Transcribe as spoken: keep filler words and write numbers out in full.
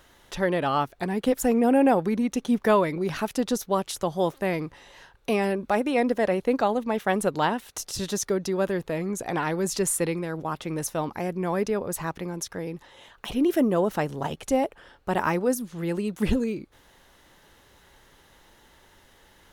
turn it off. And I kept saying, no, no, no, we need to keep going. We have to just watch the whole thing. And by the end of it, I think all of my friends had left to just go do other things. And I was just sitting there watching this film. I had no idea what was happening on screen. I didn't even know if I liked it, but I was really, really